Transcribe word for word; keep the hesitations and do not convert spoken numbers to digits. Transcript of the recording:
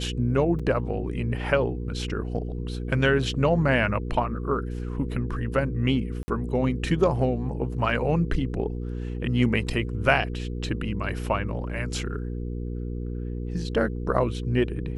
exists no devil in hell, Mister Holmes, and there is no man upon earth who can prevent me from going to the home of my own people, and you may take that to be my final answer." His dark brows knitted,